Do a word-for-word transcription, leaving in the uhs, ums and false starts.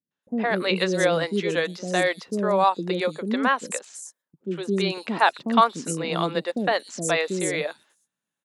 Apparently Israel and Judah desired to throw off the yoke of Damascus, which was being kept constantly on the defense by Assyria.